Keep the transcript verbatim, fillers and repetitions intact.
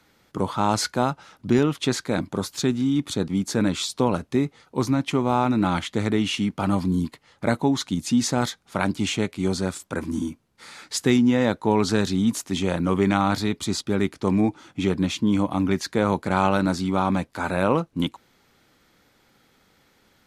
Procházka byl v českém prostředí před více než sto lety označován náš tehdejší panovník, rakouský císař František Josef I. Stejně jako lze říct, že novináři přispěli k tomu, že dnešního anglického krále nazýváme Karel, nikoliv